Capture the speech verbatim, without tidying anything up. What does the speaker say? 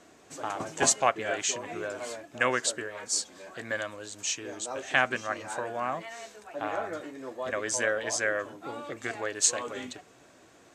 um, this population who have no experience in minimalism shoes but have been running for a while. Um, you know, is there is there a, a good way to segue into